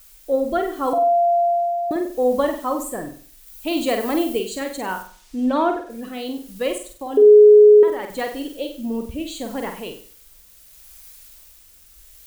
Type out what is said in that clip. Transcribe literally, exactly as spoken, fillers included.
Oberhausen Oberhausen हे Germany देशाच्या north Rhine वेस्टफॅलिन राज्यातील एक मोठे शहर आहे.